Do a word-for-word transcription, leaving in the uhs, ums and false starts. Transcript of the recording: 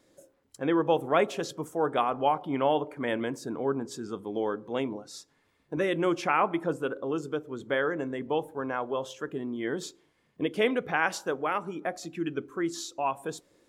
And they were both righteous before God, walking in all the commandments and ordinances of the Lord, blameless. And they had no child because that Elizabeth was barren, and they both were now well stricken in years. And it came to pass that while he executed the priest's office